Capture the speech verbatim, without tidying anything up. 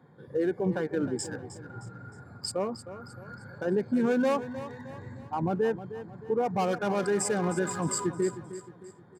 এরকম টাইটেল দিছে। সো তাইলে কি হইলো, আমাদের পুরো বারোটা বাজাইছে আমাদের সংস্কৃতির।